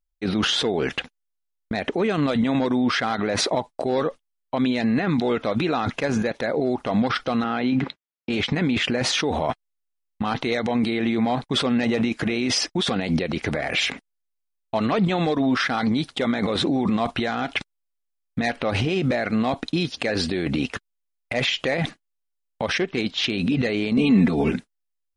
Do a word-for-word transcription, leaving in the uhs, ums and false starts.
Jézus szólt, mert olyan nagy nyomorúság lesz akkor, amilyen nem volt a világ kezdete óta mostanáig, és nem is lesz soha. Máté evangéliuma, huszonnegyedik rész, huszonegyedik vers. A nagy nyomorúság nyitja meg az Úr napját, mert a héber nap így kezdődik. Este, a sötétség idején indul.